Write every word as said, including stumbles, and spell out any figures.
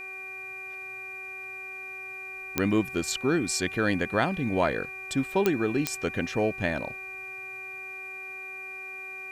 Remove the screws securing the grounding wire to fully release the control panel.